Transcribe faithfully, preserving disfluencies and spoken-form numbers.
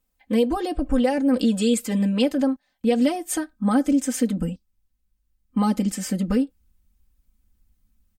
Наиболее популярным и действенным методом является матрица судьбы. Матрица судьбы